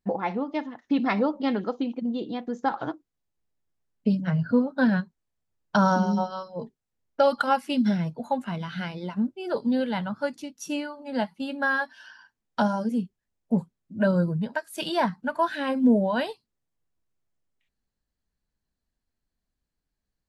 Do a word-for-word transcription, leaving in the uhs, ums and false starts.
bộ hài hước nha, phim hài hước nha, đừng có phim kinh dị nha, tôi sợ lắm. Phim hài hước à? Ờ, Ừ. tôi coi phim hài cũng không phải là hài lắm, ví dụ như là nó hơi chill chill như là phim ờ, ờ, cái gì cuộc đời của những bác sĩ à, nó có hai mùa ấy.